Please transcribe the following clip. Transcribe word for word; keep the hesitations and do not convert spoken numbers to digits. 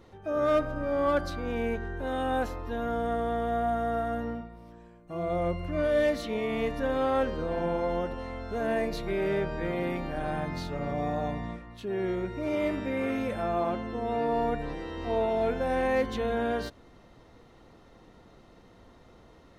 of what he hath done. Oh, praise ye the Lord, thanksgiving and song to him be outpoured all ages.